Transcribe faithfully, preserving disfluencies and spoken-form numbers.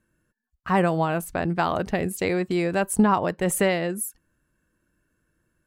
I don't want to spend Valentine's Day with you. That's not what this is.